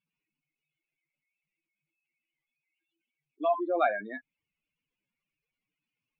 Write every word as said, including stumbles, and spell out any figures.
รอบที่เท่าไหร่อันเนี้ย